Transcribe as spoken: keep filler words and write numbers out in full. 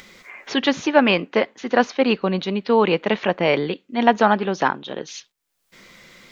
Successivamente si trasferì con i genitori e tre fratelli nella zona di Los Angeles.